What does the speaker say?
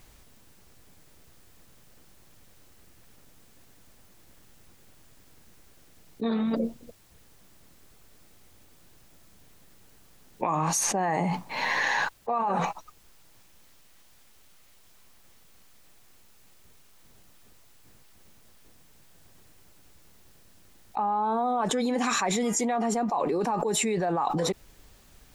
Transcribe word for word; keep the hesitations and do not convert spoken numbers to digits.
嗯，哇塞，哇，啊，就是因为他还是尽量他想保留他过去的老的这。